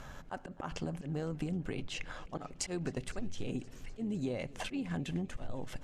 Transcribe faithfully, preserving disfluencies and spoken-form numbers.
at the Battle of the Milvian Bridge on October the twenty-eighth in the year three hundred twelve